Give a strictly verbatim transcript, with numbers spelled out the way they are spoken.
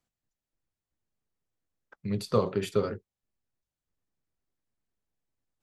Muito top a história.